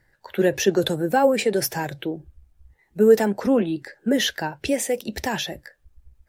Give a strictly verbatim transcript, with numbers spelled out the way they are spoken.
które przygotowywały się do startu. Były tam królik, myszka, piesek i ptaszek.